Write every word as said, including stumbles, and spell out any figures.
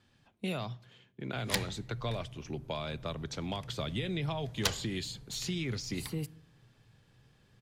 Joo. Niin näin ollen sitten kalastuslupaa ei tarvitse maksaa. Jenni Haukio siis siirsi... Si-